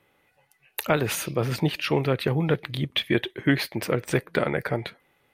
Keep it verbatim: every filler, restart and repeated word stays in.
Alles, was es nicht schon seit Jahrhunderten gibt, wird höchstens als Sekte anerkannt.